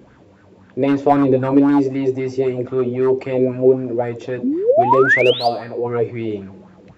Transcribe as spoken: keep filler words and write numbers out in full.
Names found in the nominees list this year include You Ken Moon Richard, William Shalomar, and Ora Huiying.